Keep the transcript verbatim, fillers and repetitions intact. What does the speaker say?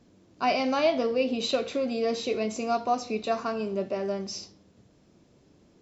I admire the way he showed true leadership when Singapore's future hung in the balance